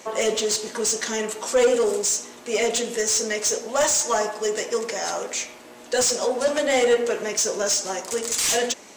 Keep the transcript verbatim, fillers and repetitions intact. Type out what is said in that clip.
edges because it kind of cradles the edge of this and makes it less likely that you'll gouge. Doesn't eliminate it, but makes it less likely. And